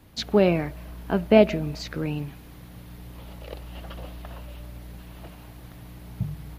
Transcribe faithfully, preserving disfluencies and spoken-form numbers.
square of bedroom screen.